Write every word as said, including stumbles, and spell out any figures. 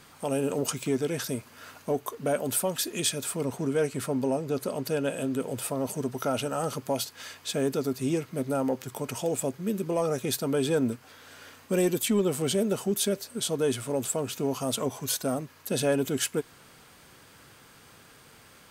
alleen in omgekeerde richting. Ook bij ontvangst is het voor een goede werking van belang dat de antenne en de ontvanger goed op elkaar zijn aangepast. Zij het dat het hier met name op de korte golf wat minder belangrijk is dan bij zenden. Wanneer je de tuner voor zenden goed zet, zal deze voor ontvangst doorgaans ook goed staan, tenzij je natuurlijk split.